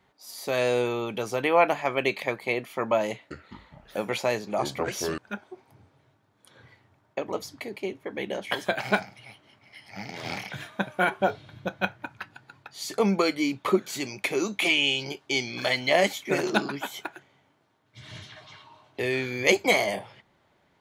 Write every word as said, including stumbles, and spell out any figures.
So, does anyone have any cocaine for my oversized nostrils? I would love some cocaine for my nostrils. Somebody put some cocaine in my nostrils. Right now.